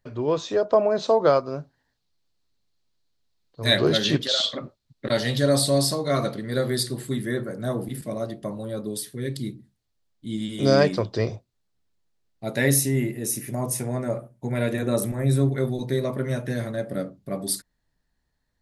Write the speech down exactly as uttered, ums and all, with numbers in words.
Doce e a pamonha salgada, né? Então, É, dois pra gente era, tipos. pra, pra gente era só a salgada. A primeira vez que eu fui ver, né, ouvi falar de pamonha doce foi aqui. Né, então E tem. até esse, esse final de semana, como era Dia das Mães, eu, eu voltei lá para minha terra, né, para para buscar.